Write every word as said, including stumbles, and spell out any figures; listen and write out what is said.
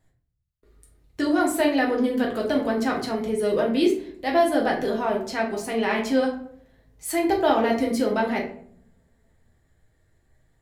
Tứ Hoàng Xanh là một nhân vật có tầm quan trọng trong thế giới One Piece. Đã bao giờ bạn tự hỏi cha của Xanh là ai chưa? Xanh tóc đỏ là thuyền trưởng băng hải